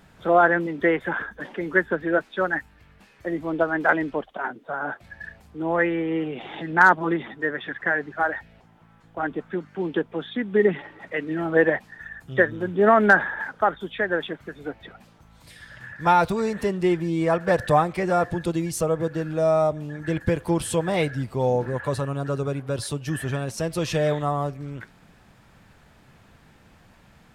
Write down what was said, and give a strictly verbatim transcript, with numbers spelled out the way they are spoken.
trovare un'intesa, perché in questa situazione è di fondamentale importanza. Noi, il Napoli deve cercare di fare quanti più punti è possibile e di non avere, cioè, mm. di non far succedere certe situazioni. Ma tu intendevi, Alberto, anche dal punto di vista proprio del, del percorso medico, qualcosa non è andato per il verso giusto, cioè nel senso c'è una...